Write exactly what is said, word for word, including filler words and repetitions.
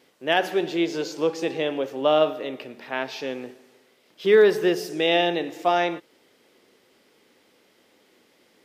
And that's when Jesus looks at him with love and compassion. Here is this man in fine